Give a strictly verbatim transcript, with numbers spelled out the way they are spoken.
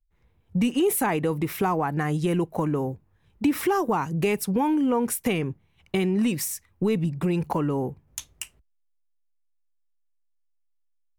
The inside of the flower na yellow color. The flower gets one long stem and leaves wey be green color.